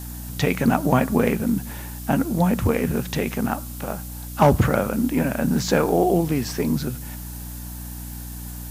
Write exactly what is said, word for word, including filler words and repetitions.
taken up White Wave, and and White Wave have taken up uh, Alpro, and you know, and so all, all these things have